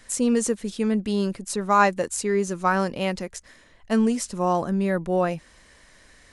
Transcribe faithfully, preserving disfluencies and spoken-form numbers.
seem as if a human being could survive that series of violent antics, and least of all a mere boy.